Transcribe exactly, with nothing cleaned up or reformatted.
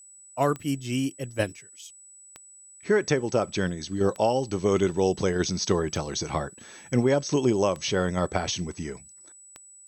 R P G adventures. Here at Tabletop Journeys, we are all devoted role players and storytellers at heart, and we absolutely love sharing our passion with you.